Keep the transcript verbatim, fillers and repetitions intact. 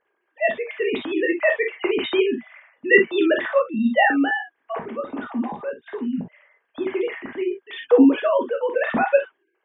effektiviseren, effektiviseren. Niet immer gaan eindämmen. Aber was man machen kann, um diese gewisse Stummerschalten oder einfach